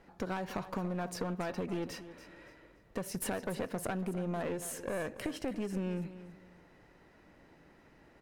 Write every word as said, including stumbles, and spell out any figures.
Dreifachkombination weitergeht, dass die Zeit euch etwas angenehmer ist. Äh, kriegt ihr diesen